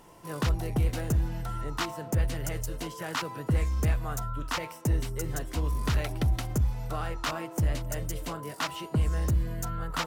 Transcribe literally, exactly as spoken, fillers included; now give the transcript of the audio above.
eine Runde geben. In diesem Battle hältst du dich also bedeckt. Merkt man, du textest inhaltslosen Dreck. Bye bye Z, endlich von dir Abschied nehmen. Man